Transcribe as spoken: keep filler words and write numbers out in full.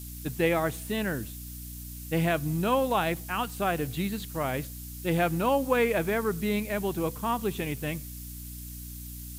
that they are sinners. They have no life outside of Jesus Christ. They have no way of ever being able to accomplish anything.